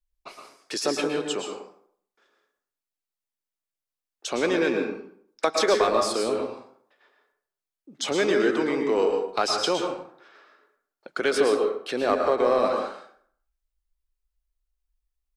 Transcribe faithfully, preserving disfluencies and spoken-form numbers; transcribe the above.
비싼 편이었죠. 정연이는 딱지가 많았어요. 정연이 외동인 거 아시죠? 그래서 걔네 아빠가